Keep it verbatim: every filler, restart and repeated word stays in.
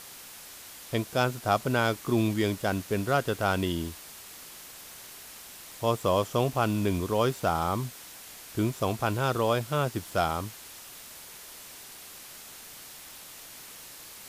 แห่งการสถาปนากรุงเวียงจันทร์เป็นราชธานีพ.ศ. สองพันหนึ่งร้อยสามถึงสองพันห้าร้อยห้าสิบสาม